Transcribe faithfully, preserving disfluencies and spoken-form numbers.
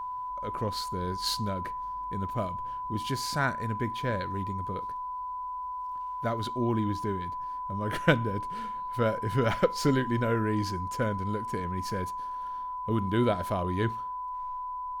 across the snug in the pub was just sat in a big chair reading a book. That was all he was doing. And my granddad, for, for absolutely no reason, turned and looked at him and he said, "I wouldn't do that if I were you."